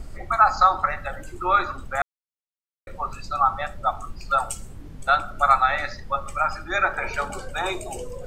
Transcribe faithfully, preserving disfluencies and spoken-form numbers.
recuperação frente a vinte e dois, um belo posicionamento da produção, tanto paranaense quanto brasileira. Fechamos bem com